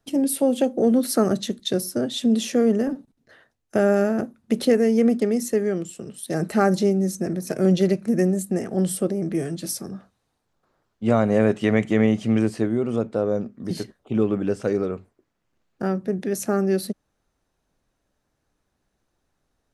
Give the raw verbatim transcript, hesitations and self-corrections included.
Kimi soracak olursan açıkçası. Şimdi şöyle. eee, Bir kere yemek yemeyi seviyor musunuz? Yani tercihiniz ne? Mesela öncelikleriniz ne? Onu sorayım bir önce sana. Yani evet, yemek yemeyi ikimiz de seviyoruz. Hatta ben bir tık kilolu bile sayılırım. Abi, bir, bir sen diyorsun